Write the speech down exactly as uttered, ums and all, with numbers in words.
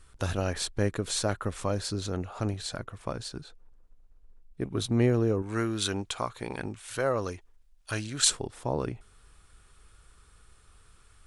that I spake of sacrifices and honey sacrifices. It was merely a ruse in talking, and verily a useful folly.